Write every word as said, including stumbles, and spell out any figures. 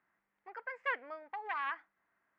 มันก็เป็นสิทธิ์มึงปะวะ